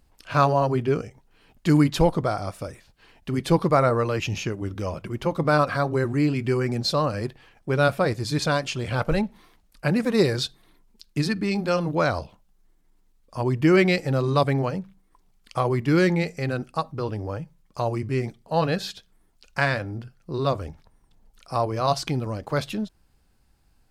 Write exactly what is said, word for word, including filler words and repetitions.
How are we doing? Do we talk about our faith? Do we talk about our relationship with God? Do we talk about how we're really doing inside with our faith? Is this actually happening? And if it is, is it being done well? Are we doing it in a loving way? Are we doing it in an upbuilding way? Are we being honest and loving? Are we asking the right questions?